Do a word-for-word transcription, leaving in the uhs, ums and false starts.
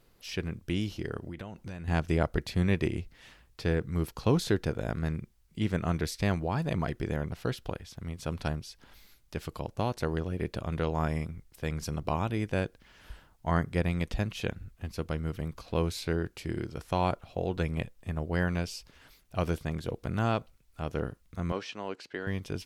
shouldn't be here, we don't then have the opportunity to move closer to them and even understand why they might be there in the first place. I mean, sometimes difficult thoughts are related to underlying things in the body that aren't getting attention. And so by moving closer to the thought, holding it in awareness, other things open up, other emotional experiences